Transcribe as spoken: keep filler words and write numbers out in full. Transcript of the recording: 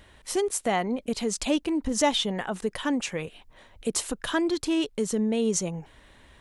Since then, it has taken possession of the country. Its fecundity is amazing.